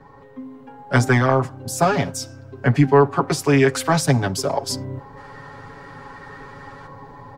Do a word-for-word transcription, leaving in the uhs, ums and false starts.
as they are science, and people are purposely expressing themselves.